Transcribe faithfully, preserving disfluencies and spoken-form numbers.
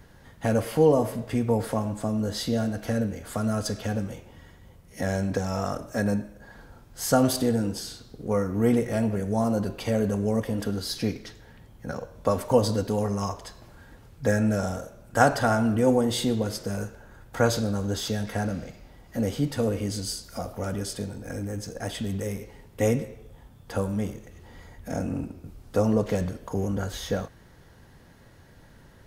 had a full of people from, from the Xi'an Academy, Fine Arts Academy. And, uh, and then some students were really angry, wanted to carry the work into the street, you know, but of course the door locked. Then uh, that time, Liu Wenxi was the president of the Xi'an Academy. And he told his uh, graduate student, and it's actually they, they told me, and don't look at Gu Wenda's show.